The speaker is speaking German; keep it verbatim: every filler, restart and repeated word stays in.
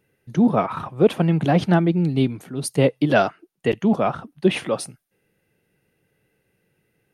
Durach wird von dem gleichnamigen Nebenfluss der Iller, der Durach, durchflossen.